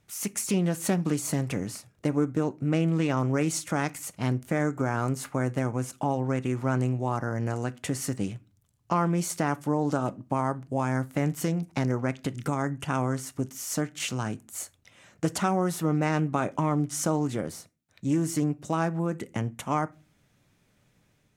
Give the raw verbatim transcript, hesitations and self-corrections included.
sixteen assembly centers. They were built mainly on racetracks and fairgrounds where there was already running water and electricity. Army staff rolled out barbed wire fencing and erected guard towers with searchlights. The towers were manned by armed soldiers, using plywood and tarp